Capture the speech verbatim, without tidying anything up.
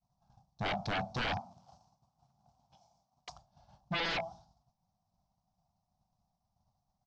dot, dot, dot. Now,